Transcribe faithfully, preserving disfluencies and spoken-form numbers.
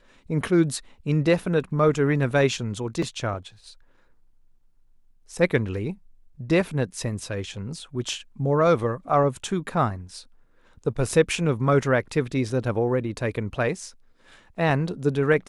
includes indefinite motor innervations or discharges. Secondly, definite sensations, which, moreover, are of two kinds: the perception of motor activities that have already taken place, and the direct